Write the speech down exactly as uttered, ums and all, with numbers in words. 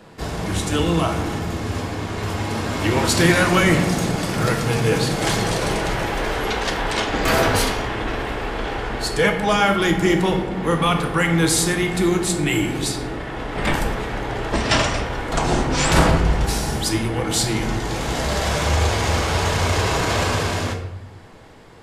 You're still alive. You want to stay that way? I recommend this. Step lively, people. We're about to bring this city to its knees. See you want to see it.